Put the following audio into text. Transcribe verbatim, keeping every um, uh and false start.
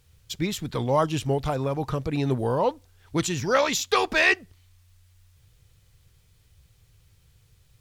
Space with the largest multi-level company in the world, which is really stupid.